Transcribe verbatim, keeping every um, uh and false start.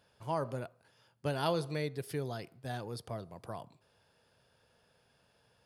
hard, but but I was made to feel like that was part of my problem.